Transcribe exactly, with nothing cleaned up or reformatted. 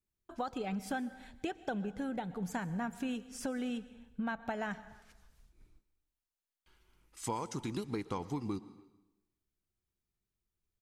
Võ Thị Ánh Xuân tiếp Tổng Bí thư Đảng Cộng sản Nam Phi Soli Mapala. Phó Chủ tịch nước bày tỏ vui mừng